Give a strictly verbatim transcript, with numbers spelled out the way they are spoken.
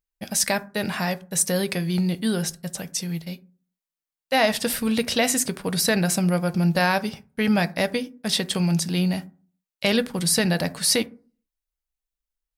og skabte den hype, der stadig gør vinene yderst attraktive i dag. Derefter fulgte klassiske producenter som Robert Mondavi, Brimark Abbey og Chateau Montelena. Alle producenter, der kunne se